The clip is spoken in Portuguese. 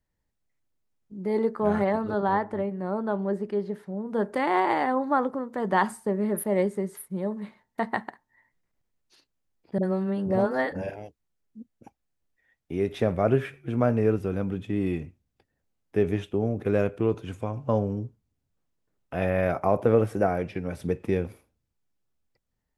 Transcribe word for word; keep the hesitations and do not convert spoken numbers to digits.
Dele Ah, com correndo lá, certeza. treinando, a música de fundo. Até Um Maluco no Pedaço teve referência a esse filme. Se eu não me engano, Nossa, é... é. E tinha vários filmes maneiros. Eu lembro de ter visto um que ele era piloto de Fórmula um. É, alta velocidade no S B T.